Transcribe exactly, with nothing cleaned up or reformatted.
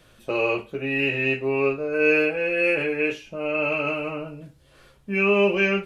of tribulation, you will